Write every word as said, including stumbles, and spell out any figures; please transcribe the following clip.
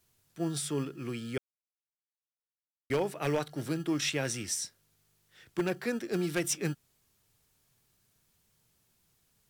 răspunsul lui Iov. Iov a luat cuvântul și a zis: până când îmi veți